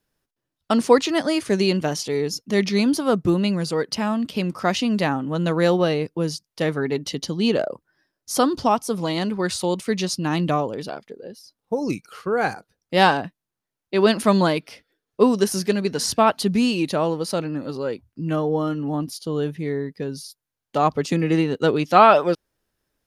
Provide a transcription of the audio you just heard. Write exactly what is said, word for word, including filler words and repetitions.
Unfortunately for the investors, their dreams of a booming resort town came crushing down when the railway was diverted to Toledo. Some plots of land were sold for just nine dollars after this. Holy crap. Yeah. It went from like, oh, this is going to be the spot to be, to all of a sudden it was like, no one wants to live here because the opportunity that we thought was